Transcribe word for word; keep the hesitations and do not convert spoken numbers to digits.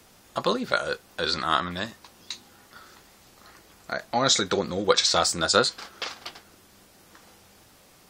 I believe it is an anime. I honestly don't know which assassin this is.